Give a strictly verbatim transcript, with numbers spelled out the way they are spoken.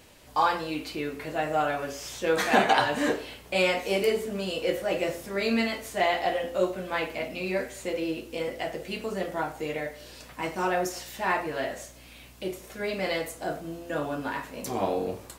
on YouTube because I thought I was so fabulous. And it is me. It's like a three-minute set at an open mic at New York City in, at the People's Improv Theater. I thought I was fabulous. It's three minutes of no one laughing. Oh.